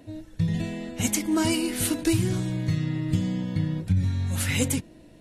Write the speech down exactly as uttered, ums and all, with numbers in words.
Het ek my verbeel of het ek